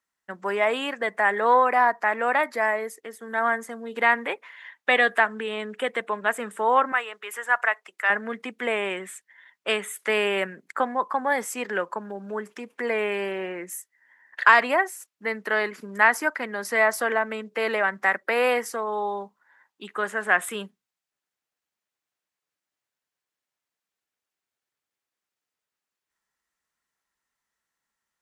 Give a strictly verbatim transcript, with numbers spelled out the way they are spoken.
No voy a ir de tal hora a tal hora, ya es, es un avance muy grande, pero también que te pongas en forma y empieces a practicar múltiples, este, ¿cómo, cómo decirlo? Como múltiples áreas dentro del gimnasio, que no sea solamente levantar peso y cosas así.